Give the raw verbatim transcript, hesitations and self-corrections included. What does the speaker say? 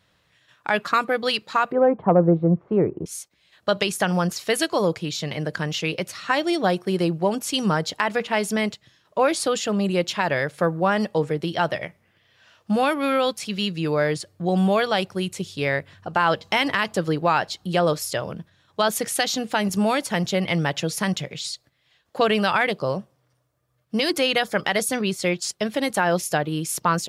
are comparably popular television series. But based on one's physical location in the country, it's highly likely they won't see much advertisement or social media chatter for one over the other. More rural T V viewers will more likely to hear about and actively watch Yellowstone, while Succession finds more attention in metro centers. Quoting the article, new data from Edison Research's Infinite Dial study, sponsored